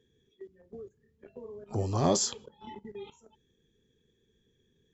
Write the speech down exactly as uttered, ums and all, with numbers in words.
у нас